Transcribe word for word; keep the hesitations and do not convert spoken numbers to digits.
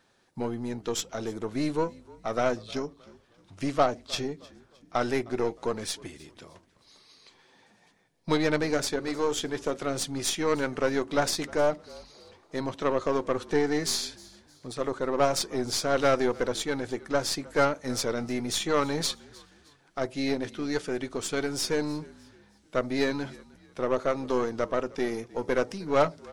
movimientos allegro vivo, adagio, vivace, allegro con espíritu. Muy bien, amigas y amigos, en esta transmisión en Radio Clásica hemos trabajado para ustedes Gonzalo Gervás en Sala de Operaciones de Clásica en Sarandí, Misiones. Aquí en estudio Federico Sørensen, también trabajando en la parte operativa